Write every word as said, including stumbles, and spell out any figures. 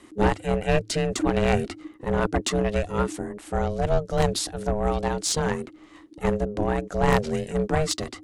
But in eighteen twenty-eight, an opportunity offered for a little glimpse of the world outside, and the boy gladly embraced it.